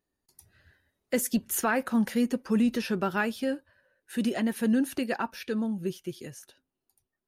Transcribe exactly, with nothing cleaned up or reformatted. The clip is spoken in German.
Es gibt zwei konkrete politische Bereiche, für die eine vernünftige Abstimmung wichtig ist.